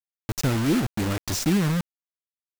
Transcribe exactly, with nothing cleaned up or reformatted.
tell you if you'd like to see him.